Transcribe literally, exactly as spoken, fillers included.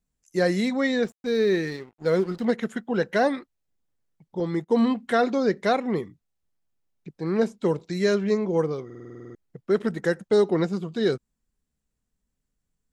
Y ahí, güey, este, la última vez que fui a Culiacán, comí como un caldo de carne, que tenía unas tortillas bien gordas, güey. ¿Me puedes platicar qué pedo con esas tortillas?